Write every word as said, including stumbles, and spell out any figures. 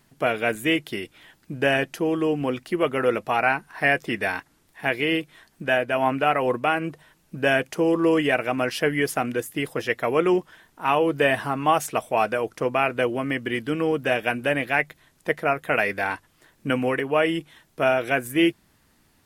په غزه کې د ټولو ملکی وګړو لپاره حیاتي ده. هغه د دوامدار اوربند د ټولو يرغمل شویو سمدستي خوشی کولو او د حماس لخوا د اکتوبر د اوومې بریدونو د غندنې غږ تکرار کړی ده. نوموړي وایي په غزه